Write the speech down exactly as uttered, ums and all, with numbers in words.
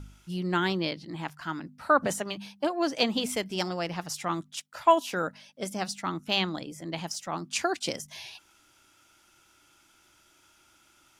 united and have common purpose. I mean, it was, and he said the only way to have a strong ch- culture is to have strong families and to have strong churches.